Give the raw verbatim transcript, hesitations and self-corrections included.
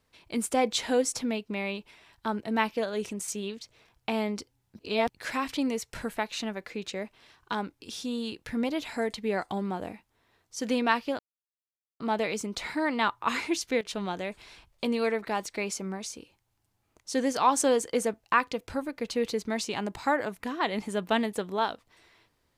instead chose to make Mary um, immaculately conceived, and yeah, crafting this perfection of a creature, um, he permitted her to be our own mother. So the Immaculate Mother is in turn now our spiritual mother in the order of God's grace and mercy. So this also is, is an act of perfect gratuitous mercy on the part of God in his abundance of love.